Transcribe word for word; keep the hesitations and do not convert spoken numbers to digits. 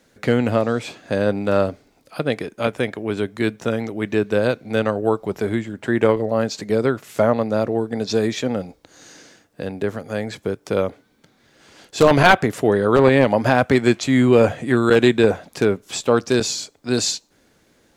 coon hunters, and uh, I think it I think it was a good thing that we did that. And then our work with the Hoosier Tree Dog Alliance together, founding that organization and and different things. But uh, so I'm happy for you. I really am. I'm happy that you uh, you're ready to to start this this